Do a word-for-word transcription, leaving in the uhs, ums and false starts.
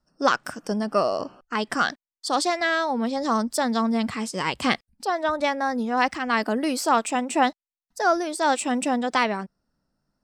lock 的那个 icon。首先呢，我们先从正中间开始来看。正中间呢，你就会看到一个绿色圈圈，这个绿色圈圈就代表